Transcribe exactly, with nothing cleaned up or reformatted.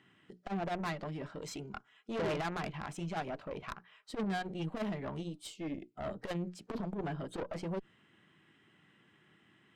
当然在卖的东西的核心嘛，业务也要卖它，行销也要推它，所以呢，你会很容易去呃跟不同部门合作，而且会